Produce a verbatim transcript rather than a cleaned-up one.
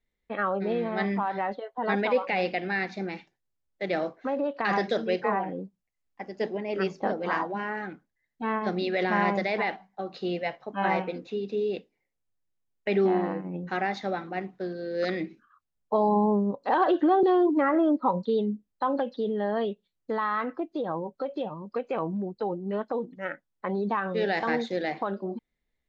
ไม่เอาไม่เอาอืมมันพอแล้วช่วยพระมันไม่ราชวังได้ไกลกันมากใช่ไหมแต่เดี๋ยวไม่ได้ไกลอาจจะจดไม่ได้ไกลไว้ก่อนอาจจะจดไว้ในอ่ะลิสต์เผื่อเวลาจดไว้ว่างใช่เผื่อมีเวลาใช่จะได้แบบใช่โอเคแบบเข้าใช่ไปเป็นที่ที่ไปดูใชพระ่ราชวังบ้านปืนโอ้เอออีกเรื่องหนึ่งนะลืมของกินต้องไปกินเลยร้านก๋วยเตี๋ยวก๋วยเตี๋ยวก๋วยเตี๋ยวหมูตุ๋นเนื้อตุ๋นน่ะอันนี้ดังชื่ออะไรต้องคะชื่ออะไรคนกรุง